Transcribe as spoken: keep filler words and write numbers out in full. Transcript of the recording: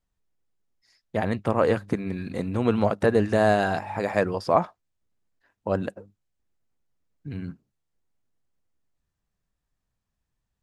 يعني انت رأيك ان ال- النوم المعتدل ده حاجة حلوة، صح؟ ولا؟ مم.